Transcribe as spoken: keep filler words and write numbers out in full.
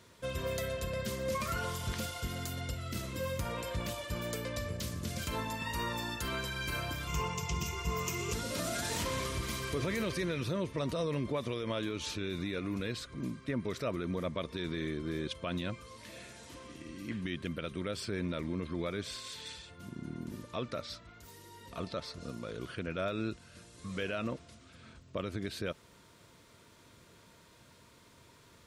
Pues aquí nos tienen, nos hemos plantado en un cuatro de mayo, es eh, día lunes, tiempo estable en buena parte de, de España y, y temperaturas en algunos lugares altas, altas. El general verano parece que sea